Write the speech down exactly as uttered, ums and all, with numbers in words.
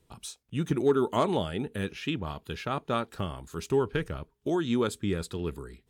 You can order online at Shebop the shop dot com for store pickup or U S P S delivery.